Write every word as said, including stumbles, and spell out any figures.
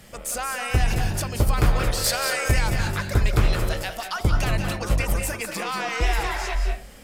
Tell me find a way to shine, yeah. I can make it live forever. All you gotta do is dance until you die, yeah.